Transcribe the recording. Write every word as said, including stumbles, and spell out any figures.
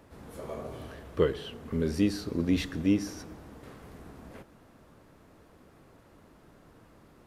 Pois, mas isso, o diz que disse...